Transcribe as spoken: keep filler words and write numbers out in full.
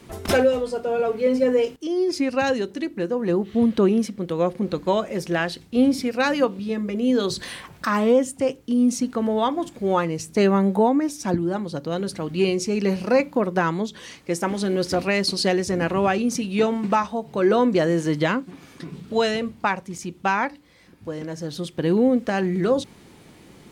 Saludamos a toda la audiencia de INSI Radio, doble u doble u doble u punto insi punto gov punto co slash INSI Radio. Bienvenidos a este INSI. ¿Cómo vamos? Juan Esteban Gómez. Saludamos a toda nuestra audiencia y les recordamos que estamos en nuestras redes sociales en arroba INSI-Colombia. Desde ya pueden participar, pueden hacer sus preguntas, los